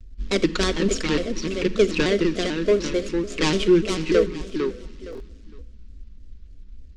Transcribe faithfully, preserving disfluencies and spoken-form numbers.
At the garden script, it is rather than forces, casual flow.